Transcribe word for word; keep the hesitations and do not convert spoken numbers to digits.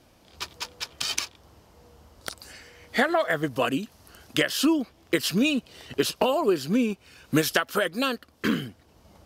Hello everybody, guess who? It's me, it's always me, Mister Pregnant.